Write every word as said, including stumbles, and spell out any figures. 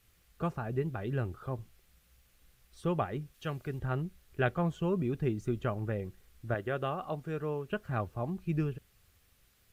Có phải đến bảy lần không? Số bảy trong Kinh Thánh là con số biểu thị sự trọn vẹn, và do đó ông Phêrô rất hào phóng khi đưa ra